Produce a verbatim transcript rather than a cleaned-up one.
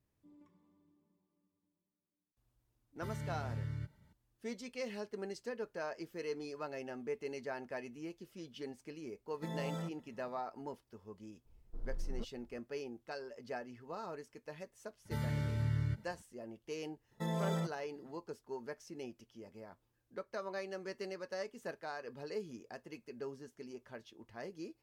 नमस्कार। फिजी के health minister doctor इफेरेमी वंगाइनम्बेटे ने जानकारी दी है कि फिजियंस के लिए कोविड नाइन्टीन की दवा मुफ्त होगी। वैक्सीनेशन कैंपेन कल जारी हुआ और इसके तहत सबसे पहले दस यानी टेन फ्रंटलाइन वर्कर्स को वैक्सीनेट किया गया। डॉक्टर वंगाइनम्बेटे ने बताया कि सरकार भले ही अतिरिक्त डोजेस के लिए खर्च उठाएगी,